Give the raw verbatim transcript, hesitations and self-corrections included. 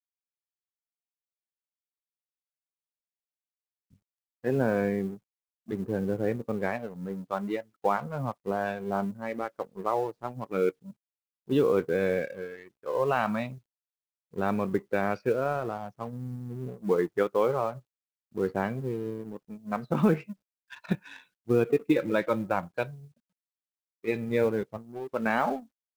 Thế là bình thường tớ thấy một con gái ở mình toàn đi ăn quán á, hoặc là làm hai ba cọng rau xong, hoặc là ví dụ ở, ở, ở chỗ làm ấy, làm một bịch trà sữa là xong buổi chiều tối rồi. Buổi sáng thì một nắm xôi. Vừa tiết kiệm lại còn giảm cân. Tiền nhiều thì còn mua quần áo.